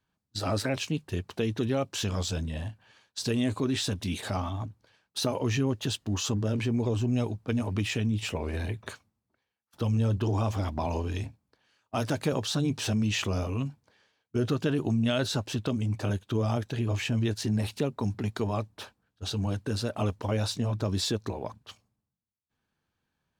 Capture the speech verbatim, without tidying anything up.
Zázračný typ, který to dělá přirozeně, stejně jako když se dýchá, psal o životě způsobem, že mu rozuměl úplně obyčejný člověk, v tom měl druha v Hrabalovi, ale také o psaní přemýšlel. Byl to tedy umělec a přitom intelektuál, který ovšem věci nechtěl komplikovat, zase moje teze, ale projasňovat a vysvětlovat.